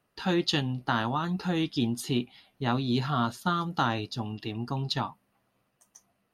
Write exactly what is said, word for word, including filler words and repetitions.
推進大灣區建設有以下三大重點工作